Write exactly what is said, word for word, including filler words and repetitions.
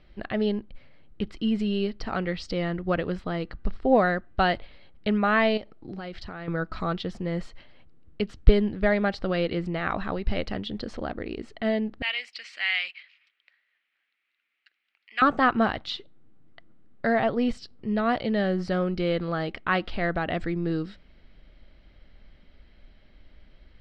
I mean, it's easy to understand what it was like before, but in my lifetime or consciousness, it's been very much the way it is now, how we pay attention to celebrities. And that is to say, not that much, or at least not in a zoned in, like, I care about every move